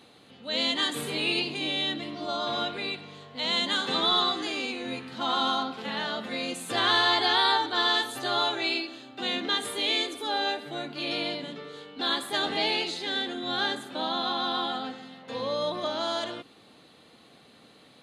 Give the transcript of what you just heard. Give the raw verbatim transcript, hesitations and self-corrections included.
When I see him in glory, and I only recall Calvary's side of my story, where my sins were forgiven, my salvation was bought.